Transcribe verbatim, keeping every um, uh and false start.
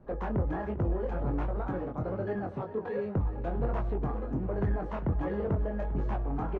කන්න මෑගේ ගෝලේ අර නටලා අරගෙන පදකට දෙන්න සතුටේ දන්දර පස්සේ පාන උඹට දෙන්න සතුට දෙල්ලෙම නැති සතුට මගේ